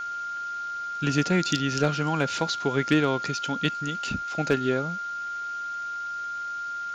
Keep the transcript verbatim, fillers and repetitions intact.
Les États utilisent largement la force pour régler leurs questions ethniques, frontalières.